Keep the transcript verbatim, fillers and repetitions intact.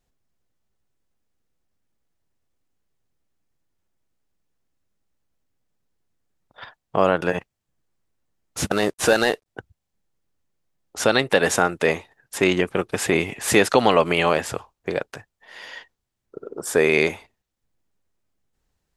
Órale, suena, suena, suena interesante. Sí, yo creo que sí. Sí, es como lo mío eso, fíjate. Sí.